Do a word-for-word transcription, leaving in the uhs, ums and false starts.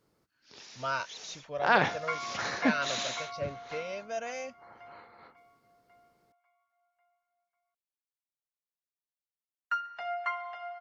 Ma sicuramente Ah, non il Piscano perché c'è il Tevere.